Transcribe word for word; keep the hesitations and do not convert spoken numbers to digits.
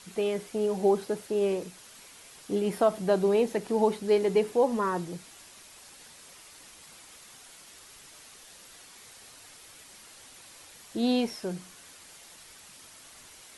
tem assim o rosto assim, ele sofre da doença que o rosto dele é deformado. Isso.